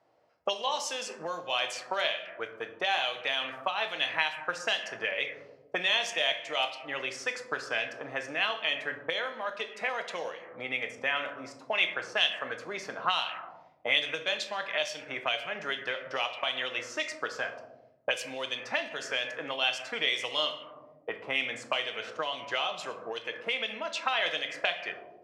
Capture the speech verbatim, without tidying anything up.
The losses were widespread, with the Dow down five point five percent today. The Nasdaq dropped nearly six percent and has now entered bear market territory, meaning it's down at least twenty percent from its recent high. And the benchmark S and P five hundred dropped by nearly six percent. That's more than ten percent in the last two days alone. It came in spite of a strong jobs report that came in much higher than expected.